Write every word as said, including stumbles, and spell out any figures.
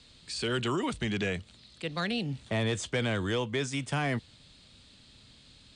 Sarah DeRue with me today. Good morning. And it's been a real busy time.